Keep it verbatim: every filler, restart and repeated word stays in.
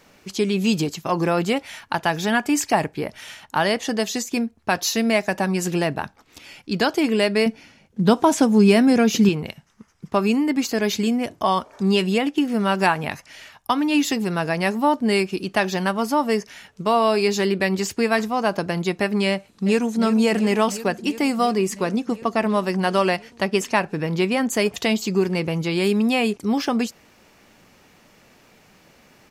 chcieli widzieć w ogrodzie, a także na tej skarpie. Ale przede wszystkim patrzymy, jaka tam jest gleba. I do tej gleby dopasowujemy rośliny. Powinny być to rośliny o niewielkich wymaganiach, o mniejszych wymaganiach wodnych i także nawozowych, bo jeżeli będzie spływać woda, to będzie pewnie nierównomierny rozkład i tej wody, i składników pokarmowych. Na dole takiej skarpy będzie więcej, w części górnej będzie jej mniej. Muszą być